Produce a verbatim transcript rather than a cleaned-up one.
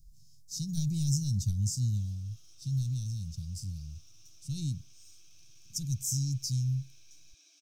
新台币还是很强势哦，新台币还是很强势哦，所以这个资金